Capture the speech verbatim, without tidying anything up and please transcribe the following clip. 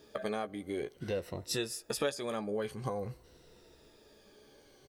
and I'll be good. Definitely. Just especially when I'm away from home.